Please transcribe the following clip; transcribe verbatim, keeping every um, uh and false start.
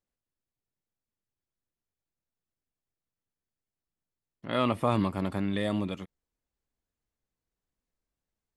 ايوه انا فاهمك، انا كان ليا مدرس.